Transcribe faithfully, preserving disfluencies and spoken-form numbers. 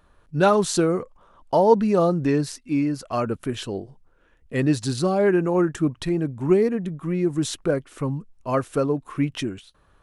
Now, sir, all beyond this is artificial, and is desired in order to obtain a greater degree of respect from our fellow creatures.